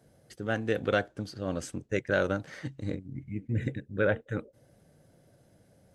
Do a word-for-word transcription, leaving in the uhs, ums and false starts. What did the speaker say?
İşte ben de bıraktım sonrasında tekrardan gitmeyi bıraktım.